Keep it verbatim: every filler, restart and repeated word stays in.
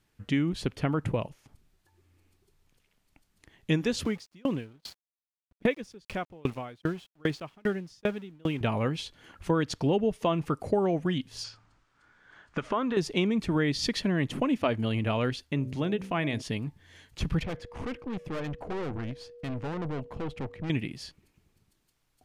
due September twelfth. In this week's deal news, Pegasus Capital Advisors raised one hundred seventy million dollars for its global fund for coral reefs. The fund is aiming to raise six hundred twenty-five million dollars in blended financing to protect critically threatened coral reefs in vulnerable coastal communities.